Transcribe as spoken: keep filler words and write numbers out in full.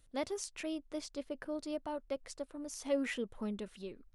Let us treat this difficulty about Dexter from a social point of view.